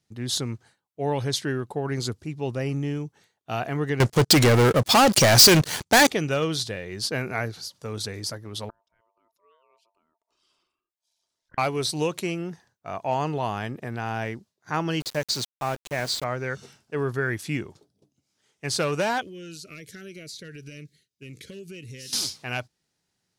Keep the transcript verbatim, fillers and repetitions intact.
do some oral history recordings of people they knew, uh, and we're going to put together a podcast. And back in those days, and I, those days, like it was a I was looking uh, online, and I how many Texas podcasts are there? There were very few. And so that was, I kind of got started then. Then COVID hit, and I